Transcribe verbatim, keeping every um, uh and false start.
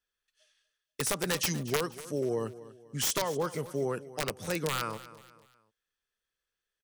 It's something that you work for. You start working for it on a playground